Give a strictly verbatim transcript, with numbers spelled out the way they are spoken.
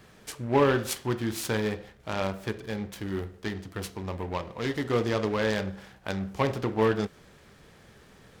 words would you say uh, fit into dignity principle number one? Or you could go the other way and, and point at the word and